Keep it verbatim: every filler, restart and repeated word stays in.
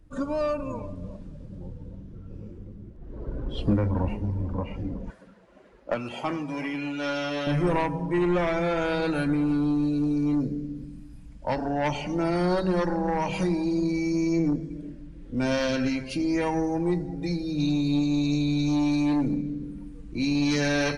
أكبر. بسم الله الرحمن الرحيم. الحمد لله رب العالمين الرحمن الرحيم مالك يوم الدين إياك